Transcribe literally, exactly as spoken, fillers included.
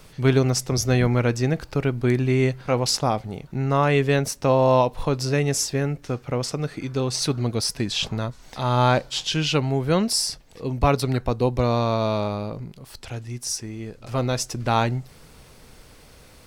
Byli u nas tam znajomi rodziny, które byli prawosławni. No i więc to obchodzenie święt prawosławnych i do siódmego stycznia. A szczerze mówiąc, bardzo mnie podoba w tradycji dwanaście dań.